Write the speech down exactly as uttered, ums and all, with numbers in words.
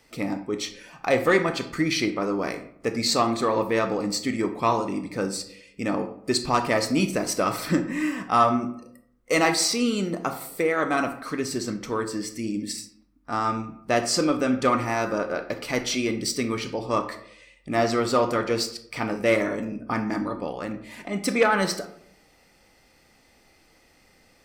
camp, which I very much appreciate, by the way, that these songs are all available in studio quality because, you know, this podcast needs that stuff. um, and I've seen a fair amount of criticism towards his themes, um, that some of them don't have a, a catchy and distinguishable hook, and as a result are just kind of there and unmemorable. And, and to be honest,